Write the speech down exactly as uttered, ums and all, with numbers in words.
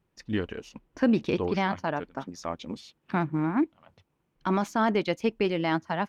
etkiliyor diyorsun. Tabii ki etkileyen tarafta. Mizacımız. Hı hı. Evet. Ama sadece tek belirleyen taraf